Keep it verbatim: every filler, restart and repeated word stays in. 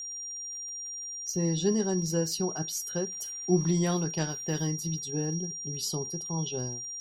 Ces généralisations abstraites, oubliant le caractère individuel, lui sont étrangères.